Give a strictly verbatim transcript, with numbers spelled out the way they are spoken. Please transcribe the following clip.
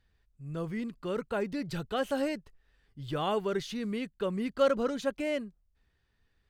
नवीन कर कायदे झकास आहेत! या वर्षी मी कमी कर भरू शकेन!